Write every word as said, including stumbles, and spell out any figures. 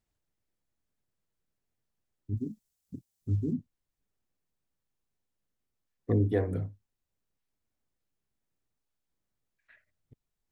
Ujú, ujú. Entiendo.